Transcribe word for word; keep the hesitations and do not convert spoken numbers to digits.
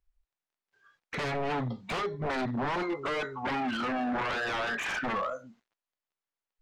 Can you give me one good reason why I should?